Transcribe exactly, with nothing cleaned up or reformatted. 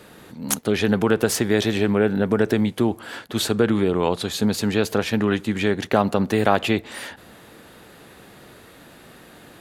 to, že nebudete si věřit, že nebudete mít tu, tu sebedůvěru, jo, což si myslím, že je strašně důležitý, protože, jak říkám, tam ty hráči